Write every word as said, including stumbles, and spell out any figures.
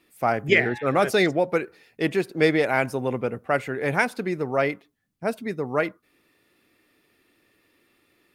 five yeah, years. And I'm not saying what, but it just, maybe it adds a little bit of pressure. It has to be the right, it has to be the right